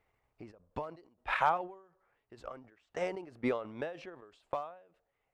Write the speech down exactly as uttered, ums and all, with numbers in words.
He's abundant in power. His understanding is beyond measure. Verse five.